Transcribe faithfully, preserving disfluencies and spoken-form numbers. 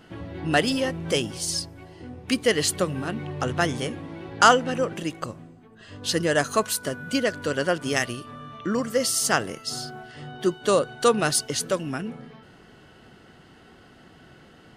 María Teis, Peter Stockman, al batlle, Álvaro Rico, senyora Hofstad, directora del diari, Lourdes Sales, doctor Thomas Stockman,